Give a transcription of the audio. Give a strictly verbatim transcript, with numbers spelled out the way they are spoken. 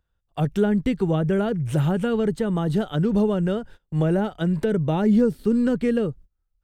Atlantic वादळात जहाजावरच्या माझ्या अनुभवानं मला अंतर्बाह्य सुन्न केलं!